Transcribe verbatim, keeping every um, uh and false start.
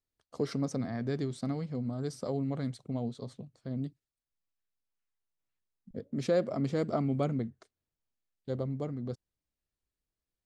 خشوا مثلا اعدادي وثانوي هما لسه اول مره يمسكوا ماوس اصلا، فاهمني؟ مش هيبقى مش هيبقى مبرمج، مش هيبقى مبرمج بس.